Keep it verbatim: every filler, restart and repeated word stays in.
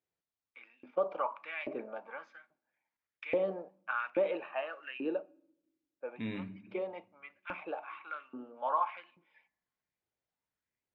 الفترة بتاعة المدرسة كان أعباء الحياة قليلة، فبالتالي كانت من أحلى أحلى المراحل